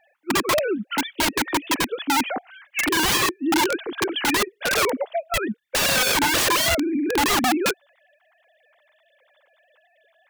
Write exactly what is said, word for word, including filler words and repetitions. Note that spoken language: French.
tout ce qui est accessible à tous les gens. Je suis désolé de dire que c'est un sujet très important.